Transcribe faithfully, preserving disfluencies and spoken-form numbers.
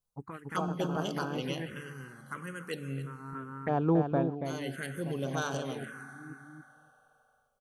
อุปกรณ์การ ทำเป็นไม้อัดอย่างเงี้ยอ่าทำให้มันเป็น แปรรูปแปรรูป ใช่ใช่เพิ่มมูลค่าให้มัน